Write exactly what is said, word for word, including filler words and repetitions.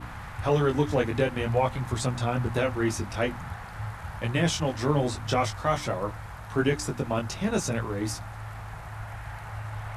Heller had looked like a dead man walking for some time, but that race had tightened. And National Journal's Josh Kraushaar predicts that the Montana Senate race